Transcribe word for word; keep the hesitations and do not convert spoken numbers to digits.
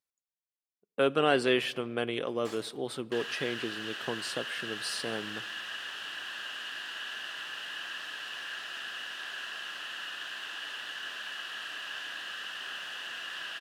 Urbanization of many Alevis also brought changes in the conception of Sem.